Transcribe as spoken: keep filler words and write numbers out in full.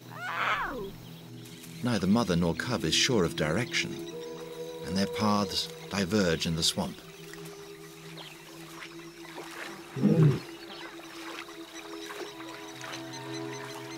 Neither mother nor cub is sure of direction, and their paths diverge in the swamp.